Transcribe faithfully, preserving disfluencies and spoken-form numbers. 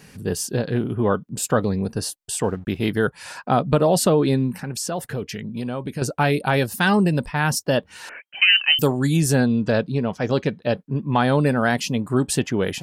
this, uh, who are struggling with this sort of behavior, uh, but also in kind of self-coaching, you know, because I, I have found in the past that the reason that, you know, if I look at, at my own interaction in group situations,